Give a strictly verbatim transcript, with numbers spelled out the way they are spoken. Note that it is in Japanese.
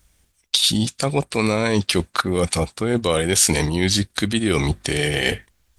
聞いたことない曲は、例えばあれですね、ミュージックビデオ見て、